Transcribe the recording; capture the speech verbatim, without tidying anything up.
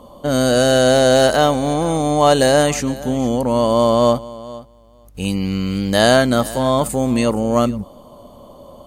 ولا شكورا إنا نخاف من رب